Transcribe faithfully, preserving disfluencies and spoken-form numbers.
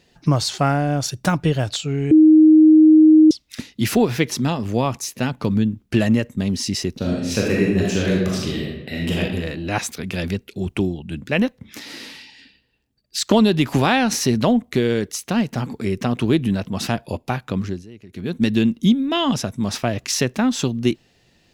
Atmosphère, ses températures. Il faut effectivement voir Titan comme une planète, même si c'est un satellite naturel, parce que l'astre gravite autour d'une planète. Ce qu'on a découvert, c'est donc que Titan est, en, est entouré d'une atmosphère opaque, comme je le disais il y a quelques minutes, mais d'une immense atmosphère qui s'étend sur des